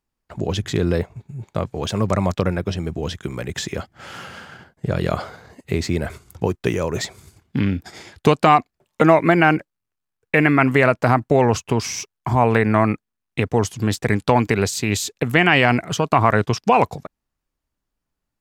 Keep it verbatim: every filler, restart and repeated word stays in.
vuosiksi, ellei, tai voi sanoa varmaan todennäköisemmin vuosikymmeniksi, ja, ja, ja ei siinä voittajia olisi. Mm. Tuota, no mennään enemmän vielä tähän puolustushallinnon ja puolustusministerin tontille, siis Venäjän sotaharjoitus Valko-Venäjällä.